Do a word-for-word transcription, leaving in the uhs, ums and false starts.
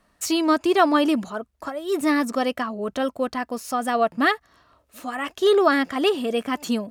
श्रीमती र मैले भर्खरै जाँच गरेका होटल कोठाको सजावटमा फराकिलो आँखाले हेरेका थियौँ।